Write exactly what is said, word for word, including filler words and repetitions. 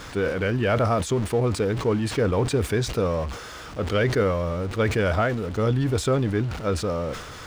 at alle jer, der har et sundt forhold til alkohol, I skal have lov til at feste og, og drikke og drikke af hegnet og gøre lige, hvad søren I vil. Altså,